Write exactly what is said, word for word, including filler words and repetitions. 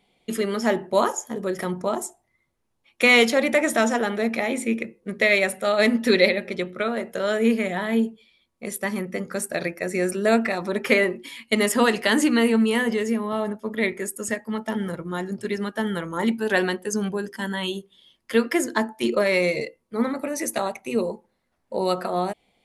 y fuimos al Poás, al volcán Poás. Que de hecho ahorita que estabas hablando de que, ay, sí, que te veías todo aventurero, que yo probé todo, dije, ay, esta gente en Costa Rica sí es loca, porque en ese volcán sí me dio miedo. Yo decía, wow, no puedo creer que esto sea como tan normal, un turismo tan normal, y pues realmente es un volcán ahí. Creo que es activo, eh, no, no me acuerdo si estaba activo o acababa.